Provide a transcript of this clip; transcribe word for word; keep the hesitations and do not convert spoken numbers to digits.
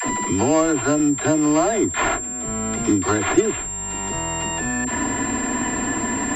More than ten lights. Impressive.